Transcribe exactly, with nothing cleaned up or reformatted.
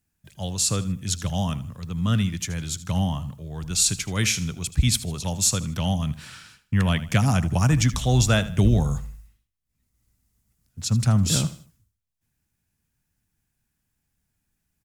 all of a sudden is gone, or the money that you had is gone, or this situation that was peaceful is all of a sudden gone. And you're like, God, why did you close that door? And sometimes yeah.